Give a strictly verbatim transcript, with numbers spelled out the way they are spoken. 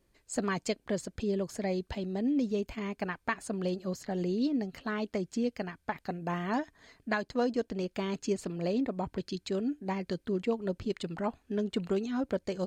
សមាជិកប្រសិទ្ធិលោកស្រីភ័យមិននិយាយថាគណៈបកសម្លេងអូស្ត្រាលីនឹងក្លាយទៅជាគណៈបកកណ្ដាលដោយធ្វើយុទ្ធនាការជាសម្លេងរបស់ប្រជាជនដែលទទួលយកនូវភាពចម្រុះនិងជំរុញឲ្យប្រទេសអូ